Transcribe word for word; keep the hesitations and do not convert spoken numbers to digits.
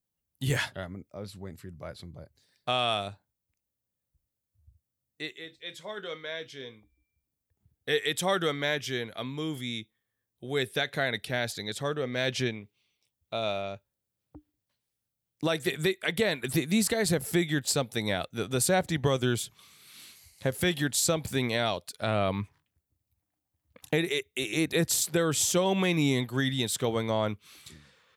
Yeah. Right, I'm gonna, I was waiting for you to buy it, so I'm buy it. Uh, it, it it's hard to imagine. It, it's hard to imagine a movie with that kind of casting. It's hard to imagine. Uh, like they, they again, they, these guys have figured something out. The, the Safdie brothers have figured something out. Um, it, it it it's there are so many ingredients going on.